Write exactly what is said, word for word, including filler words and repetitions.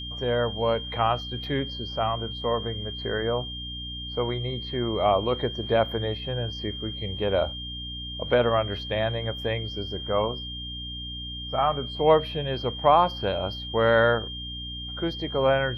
there what constitutes a sound-absorbing material. So we need to uh, look at the definition and see if we can get a, a better understanding of things as it goes. Sound absorption is a process where acoustical energy